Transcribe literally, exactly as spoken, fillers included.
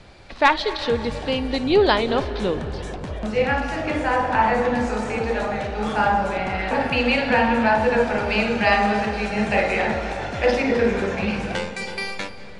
Fashion show displaying the new line of clothes. J Hamster के साथ I have been associated अपने दो साल हो गए हैं. A female brand ambassador for a male brand was a genius idea, especially because it was me.